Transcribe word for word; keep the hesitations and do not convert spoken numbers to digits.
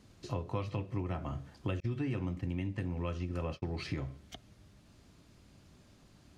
el cost del programa, l'ajuda i el manteniment tecnològic de la solució.